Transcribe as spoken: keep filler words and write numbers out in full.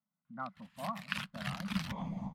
Not so far, said I.